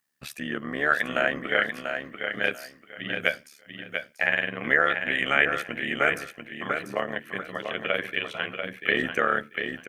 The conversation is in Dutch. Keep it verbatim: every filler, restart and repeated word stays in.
die je meer in lijn brengt, in lijn brengt met wie je bent. Wie je bent. En hoe meer het in lijn is met wie je bent, hoe meer het belangrijk vindt, wat je drijfveren zijn, beter, beter